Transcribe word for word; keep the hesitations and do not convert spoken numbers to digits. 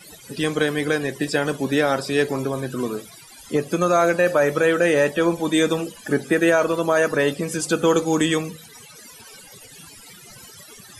A T M പ്രേമികളെ ഞെട്ടിച്ചാണ് പുതിയ R C I കൊണ്ടുവന്നിട്ടുള്ളത്. എത്തുന്നതാകട്ടെ വൈബ്രയുടെ ഏറ്റവും പുതിയതും കൃത്യതയാർന്നതുമായ ബ്രേക്കിംഗ് സിസ്റ്റത്തോടു കൂടിയും